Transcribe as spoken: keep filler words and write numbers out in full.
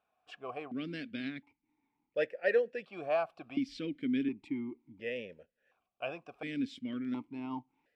go, hey, run that back. Like, I don't think you have to be so committed to game. I think the fan is smart enough now